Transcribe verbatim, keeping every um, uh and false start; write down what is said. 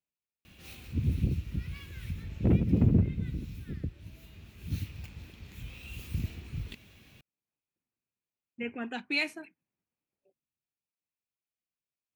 ¿De cuántas piezas?